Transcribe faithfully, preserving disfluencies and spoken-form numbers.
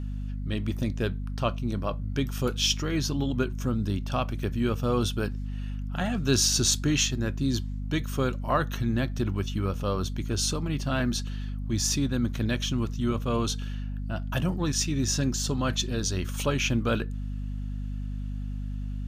Maybe think that talking about Bigfoot strays a little bit from the topic of U F Os, but I have this suspicion that these Bigfoot are connected with U F Os, because so many times we see them in connection with U F Os. Uh, I don't really see these things so much as a Fleishman, but